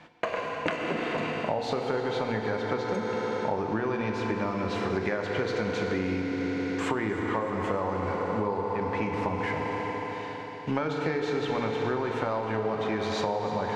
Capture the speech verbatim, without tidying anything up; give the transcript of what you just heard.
Also focus on your gas piston. All that really needs to be done is for the gas piston to be free of carbon fouling that will impede function. In most cases, when it's really fouled, you'll want to use a solvent like